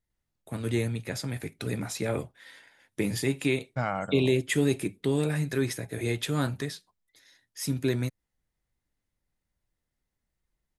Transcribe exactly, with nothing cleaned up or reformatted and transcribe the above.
Cuando llegué a mi casa me afectó demasiado. Pensé que el Claro. hecho de que todas las entrevistas que había hecho antes simplemente